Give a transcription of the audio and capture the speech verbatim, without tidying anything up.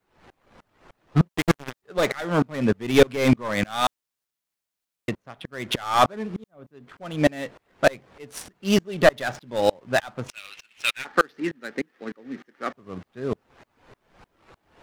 Like, I remember playing the video game growing up. It's such a great job. And, you know, it's a twenty-minute, like, it's easily digestible, the episodes. So that first season, I think, like, only six episodes, too.